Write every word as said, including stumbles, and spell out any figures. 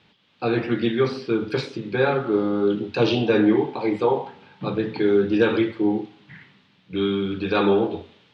avec le Gelios Furstenberg, euh, une tagine d'agneau par exemple, avec euh, des abricots, de, des amandes.